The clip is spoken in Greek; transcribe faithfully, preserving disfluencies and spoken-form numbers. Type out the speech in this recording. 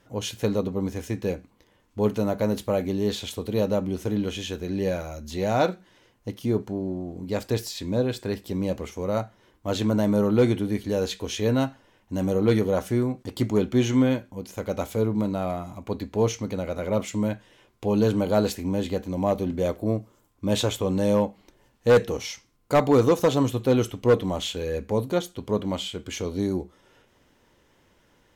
Όσοι θέλετε να το προμηθευτείτε, μπορείτε να κάνετε τις παραγγελίες σας στο double-u double-u double-u τελεία θρύλος-ise τελεία τζι άρ, εκεί όπου για αυτές τις ημέρες τρέχει και μία προσφορά μαζί με ένα ημερολόγιο του δύο χιλιάδες είκοσι ένα, ένα ημερολόγιο γραφείου, εκεί που ελπίζουμε ότι θα καταφέρουμε να αποτυπώσουμε και να καταγράψουμε πολλές μεγάλες στιγμές για την ομάδα του Ολυμπιακού μέσα στο νέο έτος. Κάπου εδώ φτάσαμε στο τέλος του πρώτου μας podcast, του πρώτου μας επεισοδίου